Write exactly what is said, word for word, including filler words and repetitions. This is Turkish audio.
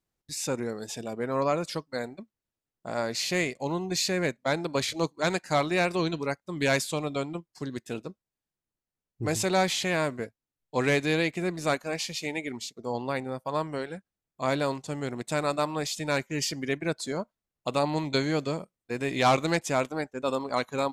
sarıyor mesela. Ben oralarda çok beğendim. Ee, şey onun dışı evet ben de başında ok- ben de karlı yerde oyunu bıraktım. Bir ay sonra döndüm full bitirdim. Hı hı. Mesela şey abi o R D R ikide biz arkadaşla şeyine girmiştik bir de online'ına falan böyle. Hala unutamıyorum. Bir tane adamla işte yine arkadaşım birebir atıyor. Adam bunu dövüyordu. Dedi yardım et yardım et dedi. Adamı arkadan